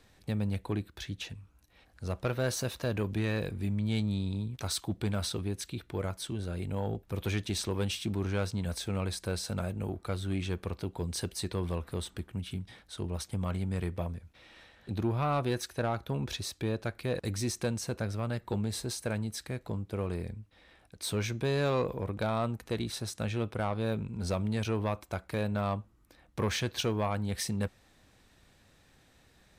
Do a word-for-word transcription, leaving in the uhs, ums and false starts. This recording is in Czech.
Měme několik příčin. Za prvé se v té době vymění ta skupina sovětských poradců za jinou, protože ti slovenští buržoazní nacionalisté se najednou ukazují, že pro tu koncepci toho velkého spiknutí jsou vlastně malými rybami. Druhá věc, která k tomu přispěje, tak je existence tzv. Komise stranické kontroly, což byl orgán, který se snažil právě zaměřovat také na prošetřování jaksi ne